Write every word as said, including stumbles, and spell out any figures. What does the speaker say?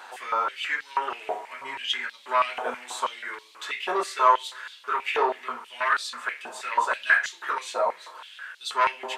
of uh, human immunity in the blood, and also your T killer cells that will kill the virus-infected cells and natural killer cells as well, which